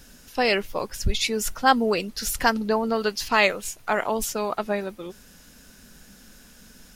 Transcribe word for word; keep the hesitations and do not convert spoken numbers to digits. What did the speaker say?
Firefox, which use ClamWin to scan downloaded files, are also available.